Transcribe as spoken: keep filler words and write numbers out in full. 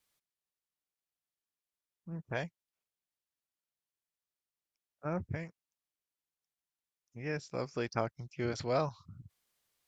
Okay. Okay. Yes, lovely talking to you as well.